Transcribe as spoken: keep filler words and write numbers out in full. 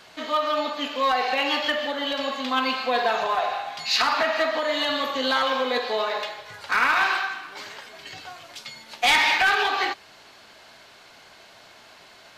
গর্বের মতি কয় ব্যাঙেতে পড়িলে মতি মানিক পয়দা হয়, সাপেতে পড়িলে মতি লাল বলে কয়। আর একটা মতি